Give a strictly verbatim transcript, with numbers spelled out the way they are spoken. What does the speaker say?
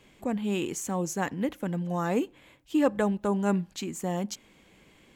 Quan hệ sau rạn nứt vào năm ngoái, khi hợp đồng tàu ngầm trị giá